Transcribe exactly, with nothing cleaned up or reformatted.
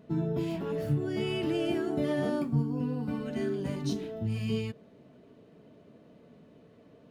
If we leave the wooden ledge, we